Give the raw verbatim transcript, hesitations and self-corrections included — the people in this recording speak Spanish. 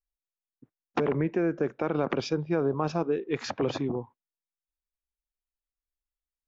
Permite detectar la presencia de masa de explosivo.